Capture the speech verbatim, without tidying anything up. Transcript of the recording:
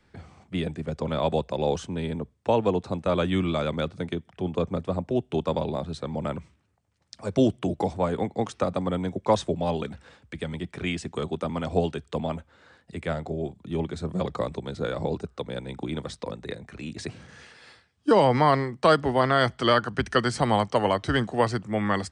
vientivetoinen avotalous, niin palveluthan täällä jyllää ja meiltä jotenkin tuntuu, että meiltä vähän puuttuu tavallaan se semmoinen, vai puuttuuko vai on, onko tämä tämmöinen niin kuin kasvumallin pikemminkin kriisi kuin joku tämmöinen holtittoman ikään kuin julkisen velkaantumisen ja holtittomien niin kuin investointien kriisi? Joo, mä oon taipuvainen ajattelemaan aika pitkälti samalla tavalla, että hyvin kuvasit mun mielestä